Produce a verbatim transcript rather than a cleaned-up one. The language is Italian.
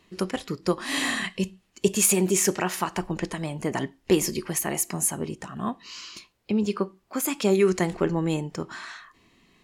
tutto per tutto e, e ti senti sopraffatta completamente dal peso di questa responsabilità, no? E mi dico, cos'è che aiuta in quel momento?